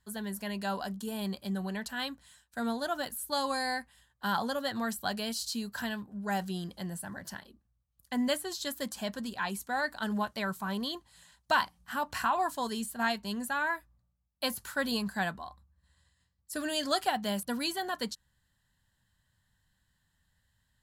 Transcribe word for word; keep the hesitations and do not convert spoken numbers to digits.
is going to go again in the wintertime from a little bit slower, uh, a little bit more sluggish to kind of revving in the summertime. And this is just the tip of the iceberg on what they're finding, but how powerful these five things are, it's pretty incredible. So when we look at this, the reason that the